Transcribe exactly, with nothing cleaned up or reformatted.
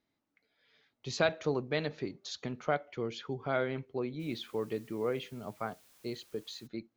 This actually benefits contractors who hire employees for the duration of a specific